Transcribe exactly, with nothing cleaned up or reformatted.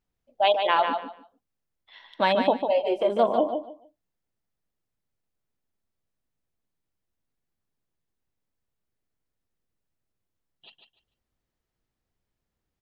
Quen lắm, mà anh không về thì sẽ dỗi.